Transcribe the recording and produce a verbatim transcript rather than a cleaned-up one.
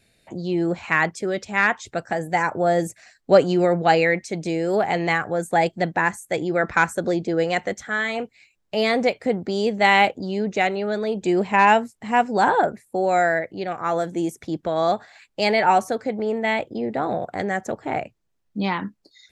you had to attach because that was what you were wired to do. And that was like the best that you were possibly doing at the time. And it could be that you genuinely do have have love for, you know, all of these people. And it also could mean that you don't. And that's okay. Yeah.